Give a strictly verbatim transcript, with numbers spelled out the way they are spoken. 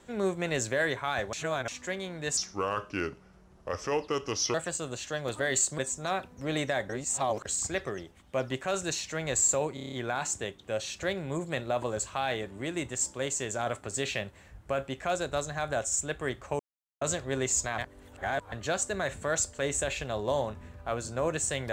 movement is very high. When I'm stringing this racket, I felt that the surface of the string was very smooth. It's not really that greasy or slippery, but because the string is so elastic, the string movement level is high. It really displaces out of position, but because it doesn't have that slippery coat, it doesn't really snap. And just in my first play session alone, I was noticing that